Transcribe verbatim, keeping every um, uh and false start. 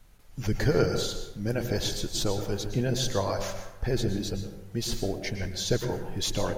The curse manifests itself as inner strife, pessimism, misfortune and several historic